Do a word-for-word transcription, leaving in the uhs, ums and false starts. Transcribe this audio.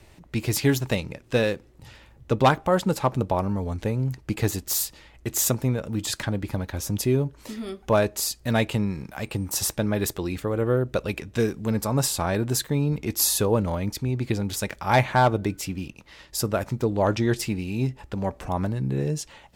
because here's the thing. The the black bars on the top and the bottom are one thing because it's it's something that we just kind of become accustomed to. Mm-hmm. But and I can I can suspend my disbelief or whatever. But like the when it's on the side of the screen, it's so annoying to me because I'm just like, I have a big T V. So that I think the larger your T V, the more prominent it is.